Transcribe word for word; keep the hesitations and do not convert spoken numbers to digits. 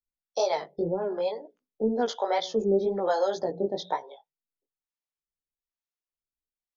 Era, igualment, un dels comerços més innovadors de tot Espanya.